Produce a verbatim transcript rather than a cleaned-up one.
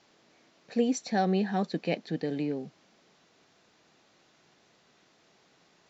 Please Tell Me How to get to The Leo